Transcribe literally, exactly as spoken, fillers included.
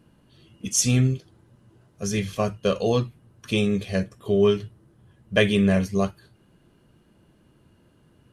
It seemed as if what the old king had called "beginner's luck".